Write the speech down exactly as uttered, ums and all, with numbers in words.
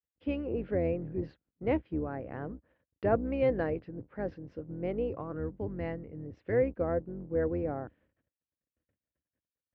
King Igraine, whose nephew I am, dubbed me a knight in the presence of many honorable men in this very garden where we are.